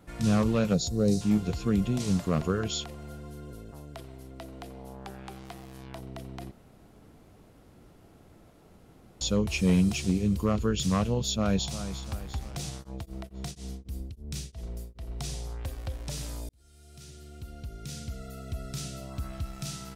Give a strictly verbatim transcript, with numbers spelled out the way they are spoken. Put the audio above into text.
Now let us review the three D engravers. So change the engraver's model size.